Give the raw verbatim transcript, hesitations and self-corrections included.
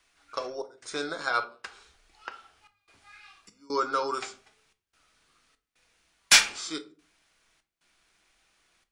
Because what tend to happen, you will notice shit